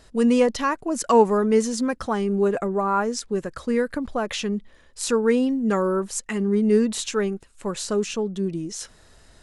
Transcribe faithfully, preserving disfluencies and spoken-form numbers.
When the attack was over, Missus McLean would arise with a clear complexion, serene nerves, and renewed strength for social duties.